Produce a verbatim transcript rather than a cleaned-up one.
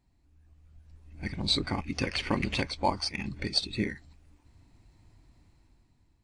I can also copy text from the text box and paste it here.